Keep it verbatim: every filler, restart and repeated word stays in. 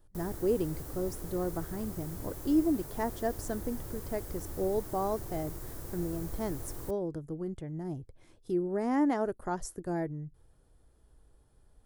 not waiting to close the door behind him, or even to catch up something to protect his old bald head from the intense cold of the winter night. He ran out across the garden.